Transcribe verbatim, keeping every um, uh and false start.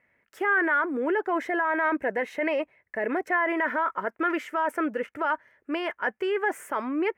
मुख्यानां मूलकौशलानां प्रदर्शने कर्मचारिणः आत्मविश्वासं दृष्ट्वा मे अतीव सम्यक्